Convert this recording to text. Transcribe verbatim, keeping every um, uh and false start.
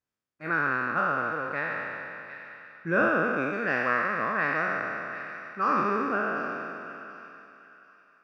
Cái mà á cái lớn chuyện đàng hoàng rõ ràng á, nói gì nữa mà